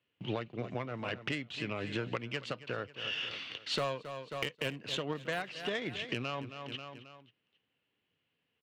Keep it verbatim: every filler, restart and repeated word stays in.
like one of my peeps, you know, just when he gets up there. So, and so we're backstage, you know.